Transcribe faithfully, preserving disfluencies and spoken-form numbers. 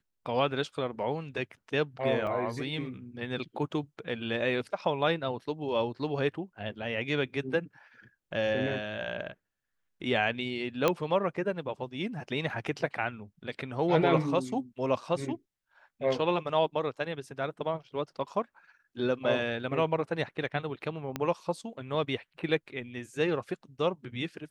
قواعد العشق الأربعون ده كتاب اه عظيم، عايزين. من الكتب اللي افتحها اونلاين او اطلبه او اطلبه هاته، هي- هيعجبك جدا. تمام. آه يعني لو في مرة كده نبقى فاضيين هتلاقيني حكيت لك عنه، لكن هو انا ملخصه م- ملخصه م- ان شاء اه الله لما نقعد مرة تانية، بس انت عارف طبعا عشان الوقت اتأخر. اه لما لما م- نقعد مرة تانية احكي لك عنه بالكامل. ملخصه ان هو بيحكي لك ان ازاي رفيق الدرب بيفرق